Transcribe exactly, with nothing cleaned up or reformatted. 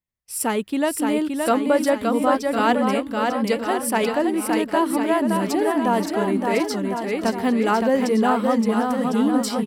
साइकिलक लेल कम बजट होबाक कारणे जखन साइकिल विक्रेता हमरा नजरअंदाज करैत अछि तखन लागल जेना हम मात्राहीन छी।